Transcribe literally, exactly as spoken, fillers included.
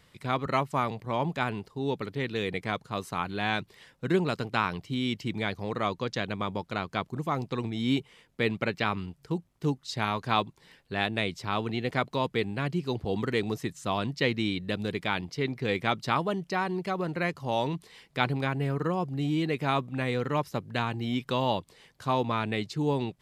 ครับรับฟังพร้อมกันทั่วประเทศเลยนะครับข่าวสารและเรื่องราวต่างๆที่ทีมงานของเราก็จะนำมาบอกกล่าวกับคุณผู้ฟังตรงนี้เป็นประจำทุกๆเช้าครับและในเช้าวันนี้นะครับก็เป็นหน้าที่ของผมเรียงมนต์สิทธิ์สอนใจดีดำเนินรายการเช่นเคยครับเช้าวันจันทร์ครับวันแรกของการทำงานในรอบนี้นะครับในรอบสัปดาห์นี้ก็เข้ามาในช่วง